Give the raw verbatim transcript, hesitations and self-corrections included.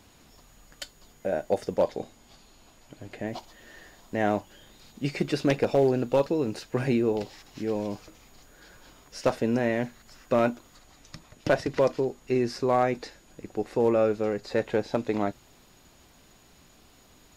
uh, of the bottle. Okay, now you could just make a hole in the bottle and spray your your stuff in there, but plastic bottle is light, it will fall over, etc., something like